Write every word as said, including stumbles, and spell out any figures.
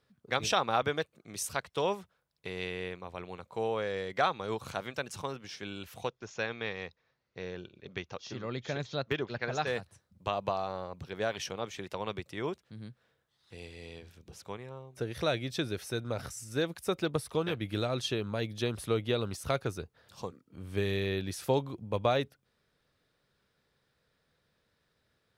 גם שם היה באמת משחק טוב, אבל מונקו גם, היו חייבים את הניצחון הזה בשביל לפחות לסיים ביתיות. שלא להיכנס לקלחת. ברביעייה הראשונה בשביל יתרון הביתיות. ובסקוניה... צריך להגיד שזה הפסד מאכזב קצת לבסקוניה, בגלל שמייק ג'יימס לא הגיע למשחק הזה. נכון. ולספוג בבית...